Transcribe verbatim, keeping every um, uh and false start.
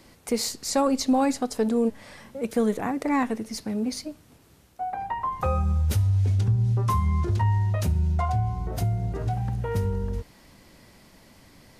Het is zoiets moois wat we doen. Ik wil dit uitdragen, dit is mijn missie.